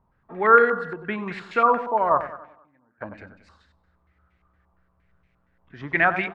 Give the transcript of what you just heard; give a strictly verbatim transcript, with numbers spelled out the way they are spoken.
words, but being so far from repentance. Because you can have the